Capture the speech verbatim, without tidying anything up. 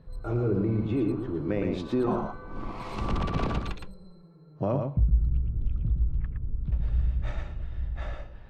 I'm going to need you to remain still. Well?